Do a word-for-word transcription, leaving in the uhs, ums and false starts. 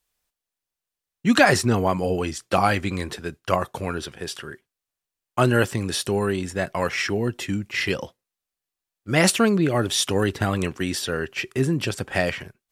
You guys know I'm always diving into the dark corners of history, unearthing the stories that are sure to chill. Mastering the art of storytelling and research isn't just a passion,